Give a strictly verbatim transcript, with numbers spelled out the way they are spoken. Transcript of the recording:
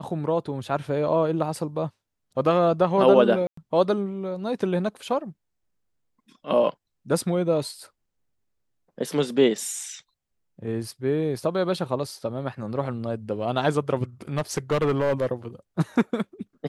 اخو مراته ومش عارفه ايه. اه ايه اللي حصل بقى؟ هو ده ده هو ده هو ده ال... هو ده النايت اللي هناك في شرم. اه ده اسمه ايه ده يا اسطى؟ اسمه سبيس. إيه سبيس. طب يا باشا خلاص تمام، احنا نروح النايت ده بقى. انا عايز اضرب الد- نفس الجارد اللي هو ضربه ده.